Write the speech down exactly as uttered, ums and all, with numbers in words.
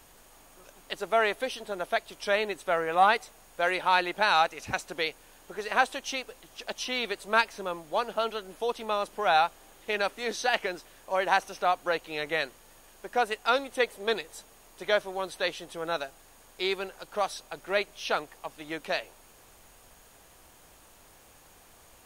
it's a very efficient and effective train. It's very light, very highly powered. It has to be, because it has to achieve, achieve its maximum one hundred forty miles per hour in a few seconds, or it has to start braking again. Because it only takes minutes to go from one station to another, even across a great chunk of the U K.